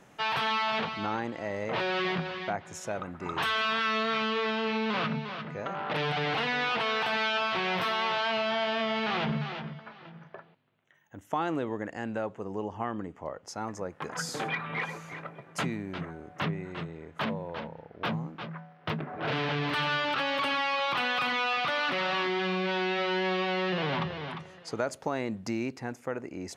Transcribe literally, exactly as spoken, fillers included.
nine A, back to seven D. Okay. And finally, we're going to end up with a little harmony part. Sounds like this. Two, three, four, one. So that's playing D, tenth fret of the E.